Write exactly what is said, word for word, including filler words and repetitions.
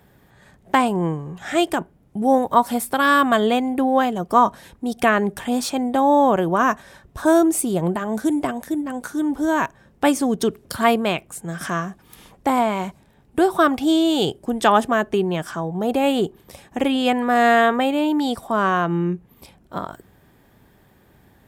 แต่งให้กับวงออร์เคสตรามาเล่นด้วยแล้วก็มีการเครสเชนโดหรือว่าเพิ่มเสียงดังขึ้นดังขึ้นดังขึ้นเพื่อไปสู่จุดไคลแม็กซ์นะคะแต่ด้วยความที่คุณจอร์จมาร์ตินเนี่ยเขาไม่ได้เรียนมาไม่ได้มีความ